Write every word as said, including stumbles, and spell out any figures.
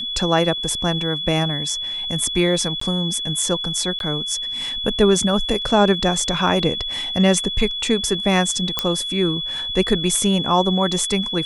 to light up the splendor of banners, and spears and plumes and silken surcoats, but there was no thick cloud of dust to hide it, and as the picked troops advanced into close view, they could be seen all the more distinctly